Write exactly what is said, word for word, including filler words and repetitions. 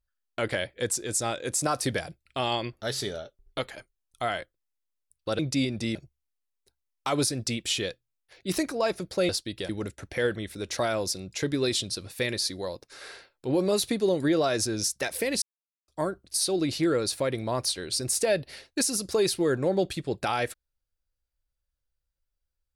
Okay, it's it's not it's not too bad. Um, I see that. Okay, all right. Letting D and D. I was in deep shit. You think a life of play began would have prepared me for the trials and tribulations of a fantasy world, but what most people don't realize is that fantasy aren't solely heroes fighting monsters. Instead, this is a place where normal people die.